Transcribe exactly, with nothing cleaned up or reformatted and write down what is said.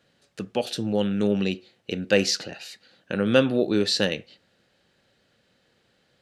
the bottom one normally in bass clef. And remember what we were saying.